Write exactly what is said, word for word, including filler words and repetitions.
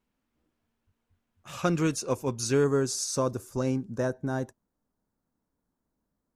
Hundreds of observers saw the flame that night.